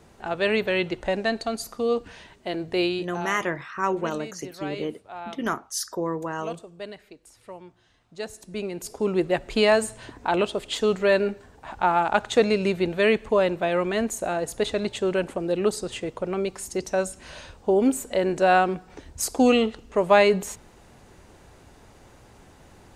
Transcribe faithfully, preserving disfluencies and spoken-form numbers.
are very, very dependent on school, and they, no matter how well really executed, derive, um, do not score well. A lot of benefits from just being in school with their peers. A lot of children uh, actually live in very poor environments, uh, especially children from the low socioeconomic status homes, and um, school provides